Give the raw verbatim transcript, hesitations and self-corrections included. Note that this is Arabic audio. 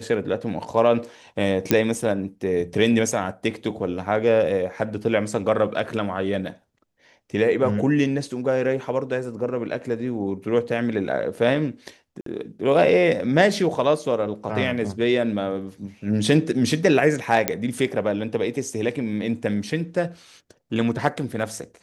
دلوقتي مؤخرا، آه، تلاقي مثلا ت- ترند مثلا على التيك توك ولا حاجه، آه، حد طلع مثلا جرب اكله معينه، تلاقي بقى مم. كل الناس تقوم جايه رايحه برضه عايزه تجرب الاكله دي وتروح تعمل الأ- فاهم؟ اللي هو ايه، ماشي وخلاص ورا القطيع فاهمك اه. نسبيا. ما مش انت مش انت اللي عايز الحاجه دي، الفكره بقى اللي انت بقيت استهلاكي، م- انت مش انت اللي متحكم في نفسك.